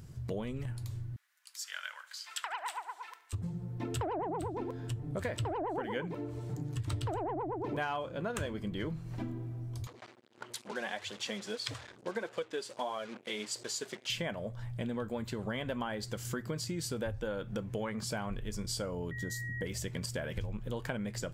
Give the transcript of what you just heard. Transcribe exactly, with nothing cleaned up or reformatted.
Boing. See how that works. Okay, pretty good. Now, another thing we can do, we're going to actually change this. We're going to put this on a specific channel, and then we're going to randomize the frequency so that the the boing sound isn't so just basic and static. It'll it'll kind of mix up